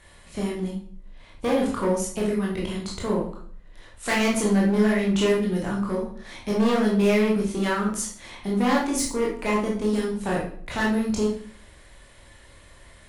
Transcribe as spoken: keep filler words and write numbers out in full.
Family. Then, of course, everyone began to talk. Franz and Ludmilla in German with Uncle, Emil and Mary with the aunts, and round this group gathered the young folk, clamouring to